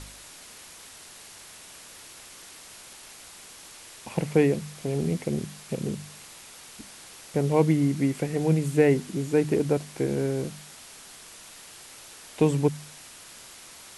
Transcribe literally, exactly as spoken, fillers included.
حرفيا فاهمني. كان يعني كان اللي هو بي بيفهموني ازاي ازاي تقدر ت- تظبط